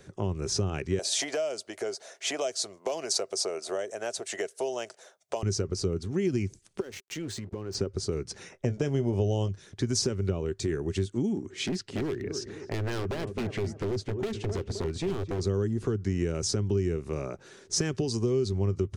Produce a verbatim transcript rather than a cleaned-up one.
on the side. Yes, she does, because she likes some bonus episodes, right? And that's what you get, full-length bonus episodes, really fresh, juicy bonus episodes. And then we move along to the seven dollar tier, which is, ooh, she's curious. And now that features the listener questions episodes. You know what those are. You've heard the uh, assembly of uh, samples of those, and one of the